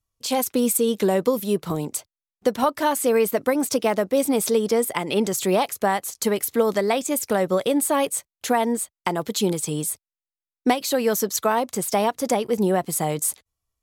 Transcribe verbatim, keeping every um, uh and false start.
H S B C Global Viewpoint, the podcast series that brings together business leaders and industry experts to explore the latest global insights, trends, and opportunities. Make sure you're subscribed to stay up to date with new episodes.